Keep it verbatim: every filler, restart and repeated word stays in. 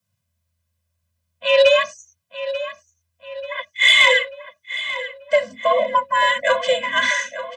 ตื่นโตมากๆโอเคค่ะโอเค